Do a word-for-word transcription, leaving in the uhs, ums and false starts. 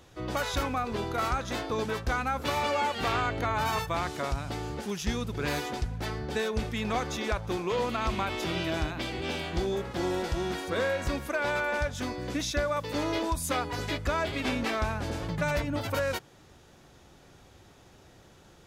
Paixão maluca agitou meu carnaval. A vaca, a vaca fugiu do brejo, deu um pinote e atolou na matinha. O povo fez um frejo, encheu a fuça de caipirinha. Caí no freio.